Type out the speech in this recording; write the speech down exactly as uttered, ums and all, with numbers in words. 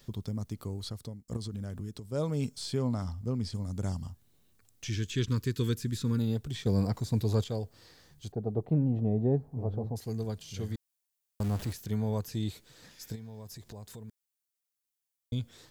touto tematikou sa v tom rozhodne nájdu. Je to veľmi silná, veľmi silná dráma. Čiže tiež na tieto veci by som ani neprišiel, len ako som to začal, že teda dokým nič nejde, začal som sledovať, čo vy na tých streamovacích, streamovacích platformách.